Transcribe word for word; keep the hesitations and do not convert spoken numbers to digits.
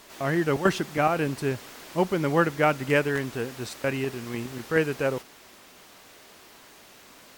are here to worship God and to open the Word of God together and to, to study it, and we, we pray that that'll